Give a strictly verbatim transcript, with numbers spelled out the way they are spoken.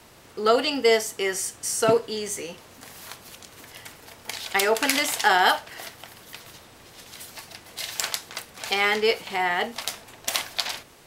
loading this is so easy. I opened this up, and it had